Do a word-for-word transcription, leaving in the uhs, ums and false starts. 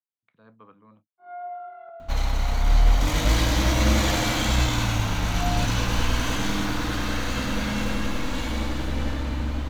كلاب بالونة.